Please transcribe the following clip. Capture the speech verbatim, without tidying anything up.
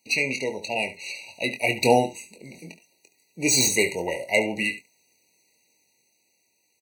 changed over time. I, I don't... This is vaporware. I will be